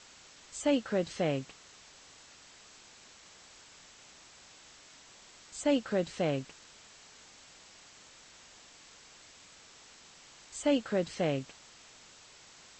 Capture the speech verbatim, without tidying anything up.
Sacred fig. Sacred fig. Sacred fig.